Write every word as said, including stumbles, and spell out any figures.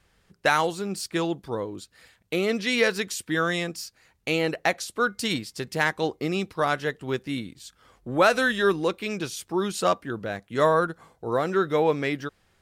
Thousand skilled pros, Angie has experience and expertise to tackle any project with ease. Whether you're looking to spruce up your backyard or undergo a major